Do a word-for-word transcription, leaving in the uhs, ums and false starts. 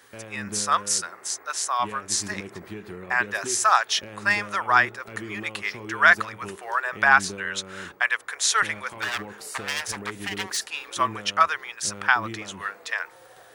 in some sense, a sovereign state, and as such, claim the right of communicating directly with foreign ambassadors and of concerting with them plans and befitting schemes on which other municipalities were intent.